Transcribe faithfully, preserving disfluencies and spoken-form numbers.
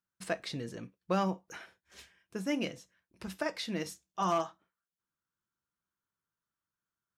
perfectionism? Well, the thing is, perfectionists are